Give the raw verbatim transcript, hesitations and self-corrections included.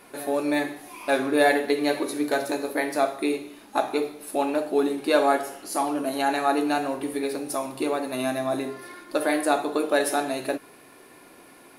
Phone में video editing या कुछ भी करते हैं तो फ्रेंड्स आपकी आपके फ़ोन में कॉलिंग की आवाज़ साउंड नहीं आने वाली, ना नोटिफिकेशन साउंड की आवाज़ नहीं आने वाली। तो फ्रेंड्स आपको कोई परेशान नहीं करना।